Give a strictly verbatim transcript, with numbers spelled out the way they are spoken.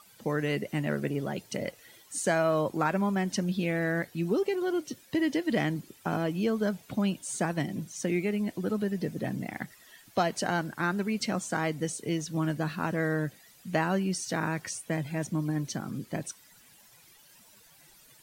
ported and everybody liked it. So a lot of momentum here. You will get a little d- bit of dividend, uh, yield of zero point seven. So you're getting a little bit of dividend there. But um, on the retail side, this is one of the hotter value stocks that has momentum. That's